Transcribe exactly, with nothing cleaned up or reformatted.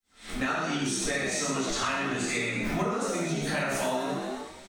now that you've spent so much time in this game, one of those things you kind of fall